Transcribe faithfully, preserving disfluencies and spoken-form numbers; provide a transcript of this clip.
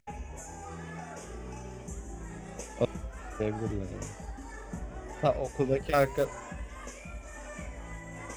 Diyebilirler yani. Ha okuldaki arka